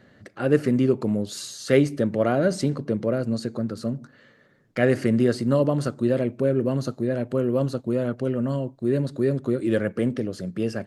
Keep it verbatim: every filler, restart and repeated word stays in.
Ha defendido como seis temporadas, cinco temporadas, no sé cuántas son, que ha defendido así, no, vamos a cuidar al pueblo, vamos a cuidar al pueblo, vamos a cuidar al pueblo, no, cuidemos, cuidemos, cuidemos, y de repente los empieza